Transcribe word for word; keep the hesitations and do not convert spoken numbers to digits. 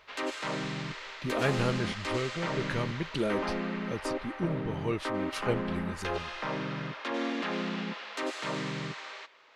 Die einheimischen Völker bekamen Mitleid, als sie die unbeholfenen Fremdlinge sahen.